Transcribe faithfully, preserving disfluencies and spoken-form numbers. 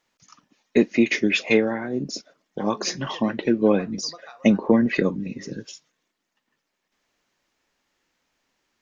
It features hayrides, walks in haunted woods, and cornfield mazes.